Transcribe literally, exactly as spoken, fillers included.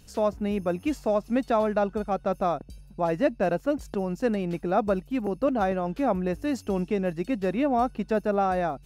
Sauce नहीं बल्कि sauce में चावल डालकर खाता था। वाइजैक दरअसल स्टोन से नहीं निकला बल्कि वो तो नायरॉन्ग के हमले से स्टोन की एनर्जी के जरिए वहाँ खींचा चला आया।